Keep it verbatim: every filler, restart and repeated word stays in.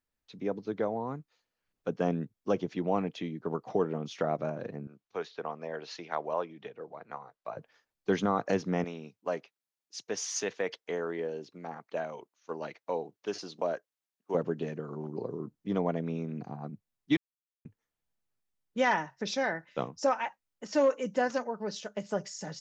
to be able to go on. But then, like, if you wanted to, you could record it on Strava and post it on there to see how well you did or whatnot. But there's not as many, like, specific areas mapped out for, like, oh, this is what whoever did, or, or you know what I mean? Um, you. Yeah, for sure. So, so, I, so it doesn't work with, it's like such